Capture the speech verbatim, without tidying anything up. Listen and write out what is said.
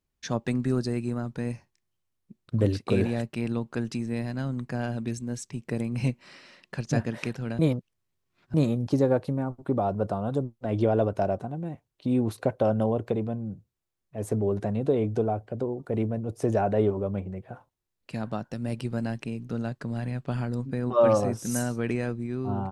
Shopping भी हो जाएगी वहाँ पे। कुछ बिल्कुल। एरिया के लोकल चीज़ें हैं ना, उनका बिजनेस ठीक करेंगे खर्चा करके थोड़ा। नहीं नहीं, इनकी जगह की मैं आपकी बात बताऊँ ना, जो मैगी वाला बता रहा था ना मैं, कि उसका टर्नओवर करीबन, ऐसे बोलता नहीं तो एक दो लाख का तो करीबन उससे ज्यादा ही होगा महीने का। क्या बात है, मैगी बना के एक दो लाख कमा रहे हैं पहाड़ों पे, ऊपर से बस। इतना बढ़िया व्यू। हाँ,